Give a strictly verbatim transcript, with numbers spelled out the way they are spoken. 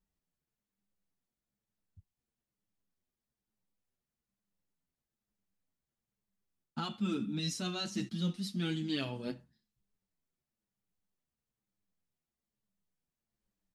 Un peu, mais ça va, c'est de plus en plus mis en lumière, en vrai.